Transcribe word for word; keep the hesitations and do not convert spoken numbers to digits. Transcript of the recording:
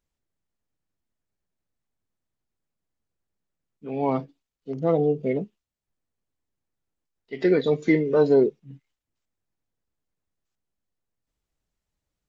Đúng rồi, chính xác là như thế đấy. Thì tức là trong phim bao giờ